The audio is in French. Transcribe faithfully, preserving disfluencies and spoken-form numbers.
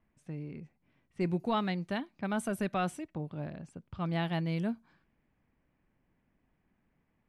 C'est, c'est beaucoup en même temps. Comment ça s'est passé pour euh, cette première année-là?